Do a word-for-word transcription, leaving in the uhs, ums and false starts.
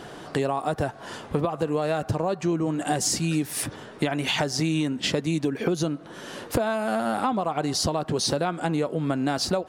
قراءته. وفي بعض الروايات رجل أسيف، يعني حزين شديد الحزن، فأمر عليه الصلاة والسلام أن يؤم الناس. لو